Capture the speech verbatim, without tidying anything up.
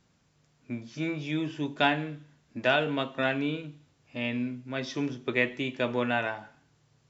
Jingisukan Dal Makhani and Mushroom Spaghetti Carbonara